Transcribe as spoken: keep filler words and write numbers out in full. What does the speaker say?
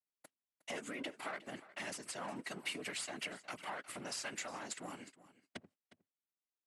Every department has its own computer center apart from the centralized one.